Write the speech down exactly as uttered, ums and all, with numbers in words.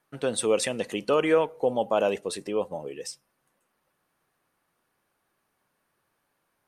tanto en su versión de escritorio como para dispositivos móviles.